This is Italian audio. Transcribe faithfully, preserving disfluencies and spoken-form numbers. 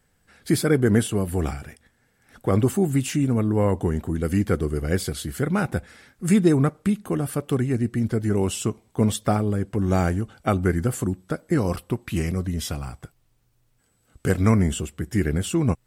Si sarebbe messo a volare. Quando fu vicino al luogo in cui la vita doveva essersi fermata, vide una piccola fattoria dipinta di rosso, con stalla e pollaio, alberi da frutta e orto pieno di insalata. Per non insospettire nessuno,